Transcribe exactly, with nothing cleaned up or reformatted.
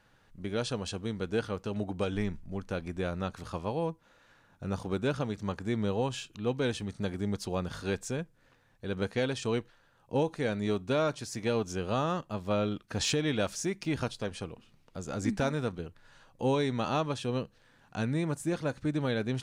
בגלל שהמשאבים בדרך כלל יותר מוגבלים מול תאגידי ענק וחברות, אנחנו בדרך כלל מתמקדים מראש, לא באלה שמתנגדים בצורה נחרצת, אלא בכאלה שאומרים, אוקיי, אני יודעת שסיגריות זה רע, אבל קשה לי להפסיק כי אחת, שתיים, שלוש. אז, אז איתה נדבר. או עם האבא שאומר, אני מצליח להקפיד עם הילדים